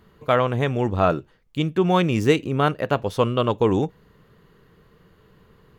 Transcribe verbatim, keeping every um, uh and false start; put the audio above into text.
কাৰণেহে মোৰ ভাল, কিন্তু মই নিজে ইমান এটা পচন্দ নকৰোঁ।